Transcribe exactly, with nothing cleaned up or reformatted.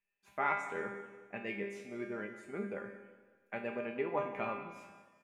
faster, and they get smoother and smoother. And then when a new one comes,